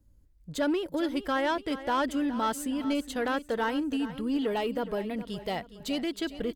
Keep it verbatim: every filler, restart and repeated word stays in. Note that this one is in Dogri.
जमी उल हिकाया ते ताज उल मासीर ने छड़ा तराइन दी दूई लड़ाई दा बर्णन कीता ऐ, जेह्‌दे च